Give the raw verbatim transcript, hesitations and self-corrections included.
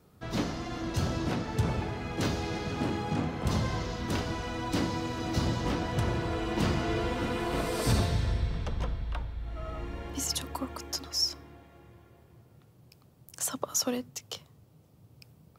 Bizi çok korkuttunuz. Sabah zor ettik.